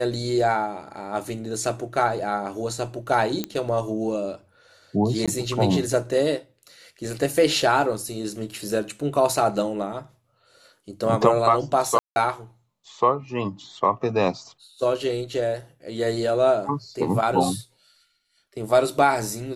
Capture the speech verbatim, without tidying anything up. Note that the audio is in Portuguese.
ali a, a Avenida Sapucaí, a Rua Sapucaí, que é uma rua Rua que recentemente Sapucaí. eles até, que eles até fecharam, assim, eles meio que fizeram tipo um calçadão lá. Então agora Então lá não passa passa só, carro, só gente, só pedestre. só gente, é. E aí ela Nossa, tem muito bom. vários, tem vários barzinhos